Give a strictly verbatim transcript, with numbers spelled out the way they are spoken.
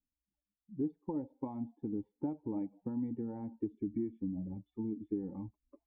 This corresponds to the step-like Fermi-Dirac distribution at absolute zero.